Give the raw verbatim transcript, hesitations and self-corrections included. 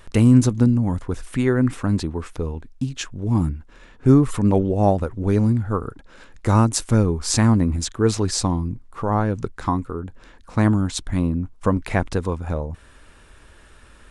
Danes of the north with fear and frenzy were filled, each one who from the wall that wailing heard, God's foe sounding his grisly song, cry of the conquered, clamorous pain from captive of hell.